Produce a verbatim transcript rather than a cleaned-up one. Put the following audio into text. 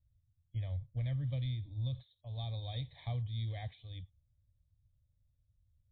you know, when everybody looks a lot alike, how do you actually